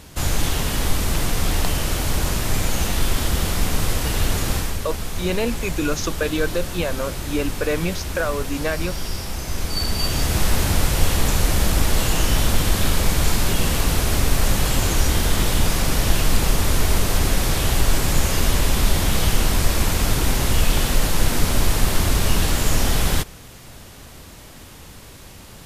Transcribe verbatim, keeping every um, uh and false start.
Obtiene el título superior de piano y el premio extraordinario